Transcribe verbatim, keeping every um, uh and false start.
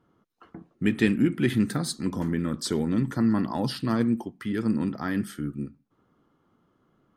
Mit den üblichen Tastenkombinationen kann man ausschneiden, kopieren und einfügen.